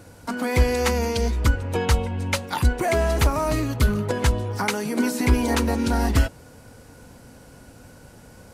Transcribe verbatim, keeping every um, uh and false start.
I pray, I pray for you too. I know you're missing me and then I